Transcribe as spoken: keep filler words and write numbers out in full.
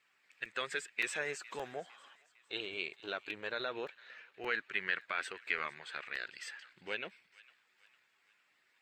Entonces esa es como eh, la primera labor o el primer paso que vamos a realizar. Bueno.